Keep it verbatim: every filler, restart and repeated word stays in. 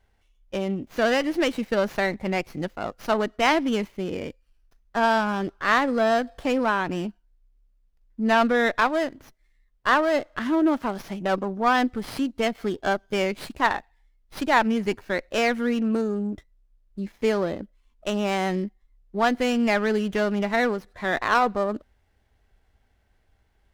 And so that just makes you feel a certain connection to folks. So with that being said, um, I love Kehlani. Number, I would, I would, I don't know if I would say number one, but she definitely up there. She got, she got music for every mood you feel in. And one thing that really drove me to her was her album.